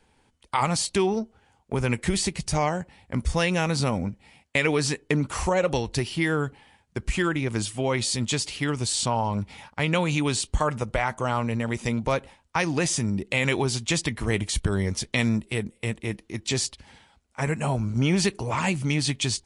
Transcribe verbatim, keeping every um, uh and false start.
on a stool with an acoustic guitar and playing on his own. And it was incredible to hear the purity of his voice and just hear the song. I know he was part of the background and everything, but I listened, and it was just a great experience. And it, it, it, it just, I don't know, music, live music just